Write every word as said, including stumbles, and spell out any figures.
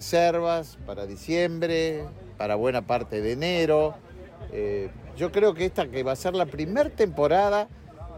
Reservas para diciembre, para buena parte de enero. Eh, yo creo que esta que va a ser la primera temporada